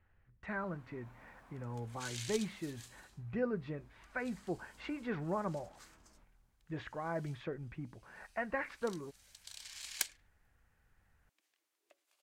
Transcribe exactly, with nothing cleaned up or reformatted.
talented, you know, vivacious, diligent, faithful. She just run them off, describing certain people. And that's the